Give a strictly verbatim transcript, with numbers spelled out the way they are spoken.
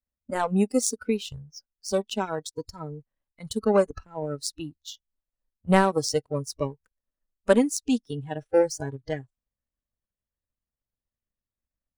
Now mucus secretions surcharged the tongue and took away the power of speech. Now the sick one spoke, but in speaking had a foresight of death.